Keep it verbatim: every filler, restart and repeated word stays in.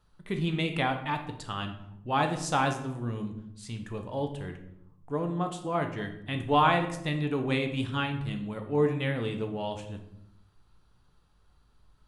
Or could he make out at the time why the size of the room seemed to have altered, grown much larger, and why it extended away behind him where ordinarily the wall should have